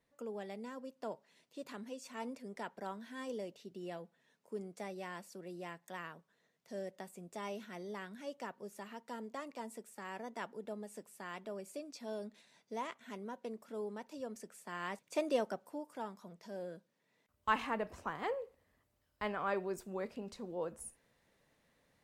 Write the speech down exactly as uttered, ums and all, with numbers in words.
กลัวและน่าวิตกที่ทำให้ฉันถึงกับร้องไห้เลยทีเดียวคุณจายาสุริยากล่าวเธอตัดสินใจหันหลังให้กับอุตสาหกรรมด้านการศึกษาระดับอุดมศึกษาโดยสิ้นเชิงและหันมาเป็นครูมัธยมศึกษาเช่นเดียวกับคู่ครองของเธอ I had a plan and I was working towards